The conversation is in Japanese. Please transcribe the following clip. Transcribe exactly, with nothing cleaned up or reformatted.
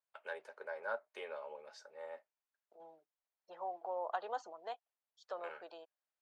なりたくないなっていうのは思いましたね。うん、日本語ありますもんね。人のふり